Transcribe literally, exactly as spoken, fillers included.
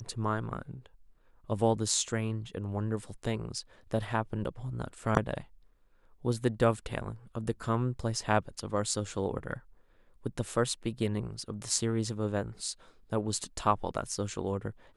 to my mind, of all the strange and wonderful things that happened upon that Friday, was the dovetailing of the commonplace habits of our social order, with the first beginnings of the series of events that was to topple that social order